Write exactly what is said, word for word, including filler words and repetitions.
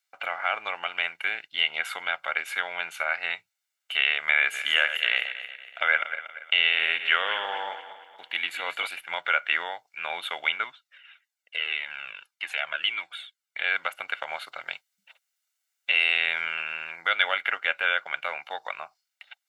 a trabajar normalmente y en eso me aparece un mensaje que me decía que, a ver, eh, yo utilizo otro sistema operativo, no uso Windows, eh, que se llama Linux, es bastante famoso también. Eh, bueno, igual creo que ya te había comentado un poco, ¿no?